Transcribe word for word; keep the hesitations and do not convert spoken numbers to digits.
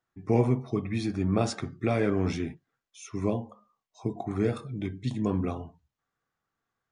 Les boves produisent des masques plats et allongés, souvent recouverts de pigments blancs.